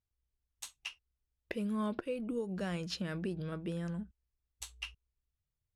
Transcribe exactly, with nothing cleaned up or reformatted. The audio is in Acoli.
Piŋo pe idwog gang i ceng abic mabino?